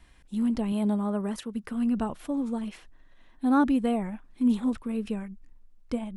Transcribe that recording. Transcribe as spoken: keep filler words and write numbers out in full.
You and Diane and all the rest will be going about full of life, and I'll be there, in the old graveyard, dead.